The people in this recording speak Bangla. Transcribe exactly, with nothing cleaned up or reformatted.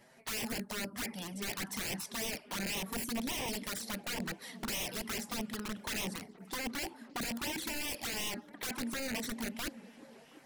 তাই হয়তো থাকে যে আচ্ছা আজকে আমরা অফিসে গিয়ে এই কাজটা করবো বা এই কাজটা ইমপ্লিমেন্ট করা যায়, কিন্তু যখন সে টপিক জেনে বসে থাকে